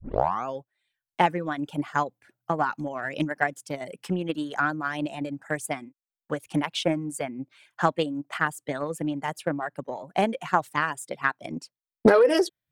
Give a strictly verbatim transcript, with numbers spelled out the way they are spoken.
Wow. Everyone can help a lot more in regards to community online and in person with connections and helping pass bills. I mean, that's remarkable. And how fast it happened. No, it is.